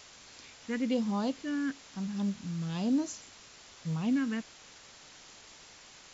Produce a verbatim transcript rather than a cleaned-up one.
Ich werde dir heute anhand meines, meiner Website